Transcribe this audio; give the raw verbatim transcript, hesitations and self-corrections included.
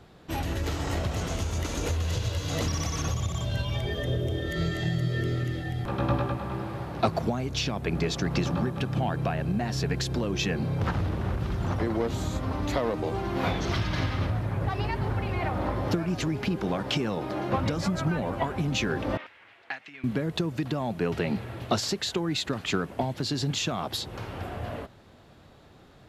A quiet shopping district is ripped apart by a massive explosion. It was terrible. thirty-three people are killed. Dozens more are injured. At the Humberto Vidal building, a six-story structure of offices and shops,